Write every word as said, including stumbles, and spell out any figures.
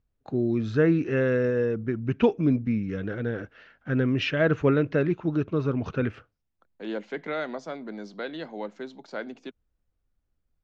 وازاي آه، ب- بتؤمن بيه؟ يعني انا انا مش عارف، ولا انت ليك وجهة نظر مختلفة؟ هي الفكرة مثلا بالنسبة لي، هو الفيسبوك ساعدني كتير